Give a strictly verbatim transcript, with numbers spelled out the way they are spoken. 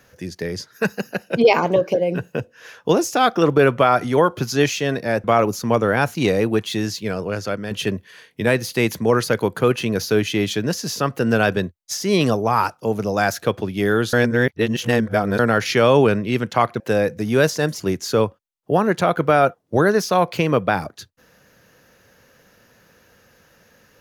these days. Yeah, no kidding. Well, let's talk a little bit about your position at About It with Some Other, A T H I A, which is, you know, as I mentioned, United States Motorcycle Coaching Association. This is something that I've been seeing a lot over the last couple of years, and they're about in our show, and even talked about the, the U S M fleet. So I wanted to talk about where this all came about.